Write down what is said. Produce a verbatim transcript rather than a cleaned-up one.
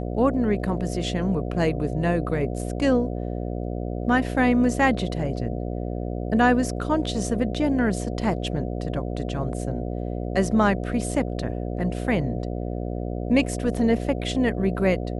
ordinary composition were played with no great skill, my frame was agitated, and I was conscious of a generous attachment to Doctor Johnson as my preceptor and friend, mixed with an affectionate regret